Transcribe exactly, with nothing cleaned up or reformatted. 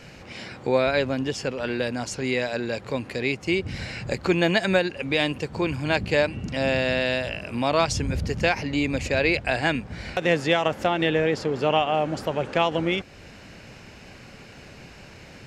وأيضا جسر الناصرية الكونكريتي. كنا نأمل بأن تكون هناك مراسم افتتاح لمشاريع أهم. هذه الزيارة الثانية لرئيس الوزراء مصطفى الكاظمي.